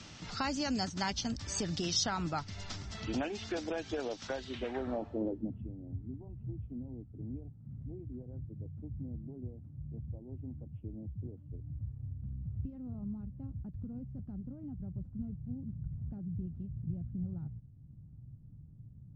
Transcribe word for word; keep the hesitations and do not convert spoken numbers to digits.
В Абхазии назначен Сергей Шамба. Журналистское братья в Абхазии довольно около назначения. В любом случае, новый премьер будет гораздо доступнее, более расположен к общению с прессой. первого марта откроется контрольно-пропускной пункт в Казбеке, Верхний Лар.